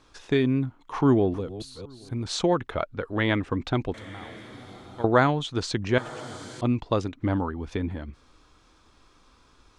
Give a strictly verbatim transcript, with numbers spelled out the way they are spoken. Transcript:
Thin, cruel lips, and the sword cut that ran from temple to mouth aroused the suggestion of an unpleasant memory within him.